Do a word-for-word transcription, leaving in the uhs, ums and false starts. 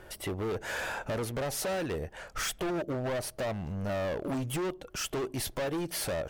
Вы разбросали, что у вас там уйдет, что испарится,